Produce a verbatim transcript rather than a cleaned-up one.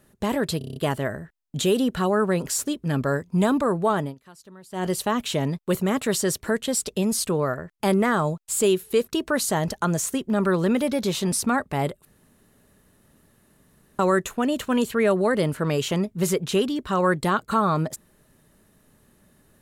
better together. J D Power ranks Sleep Number number one in customer satisfaction with mattresses purchased in-store. And now, save fifty percent on the Sleep Number Limited Edition Smart Bed. Our twenty twenty-three award information, visit j d power dot com.